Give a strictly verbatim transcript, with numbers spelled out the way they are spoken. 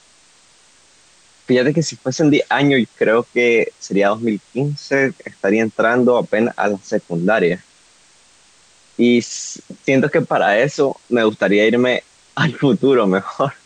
Fíjate que si fuesen diez años, yo creo que sería dos mil quince, estaría entrando apenas a la secundaria. Y s- siento que para eso me gustaría irme al futuro mejor.